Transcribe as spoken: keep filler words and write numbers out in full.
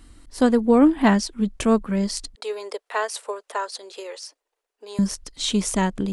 So the world has retrogressed during the past four thousand years, mused she sadly.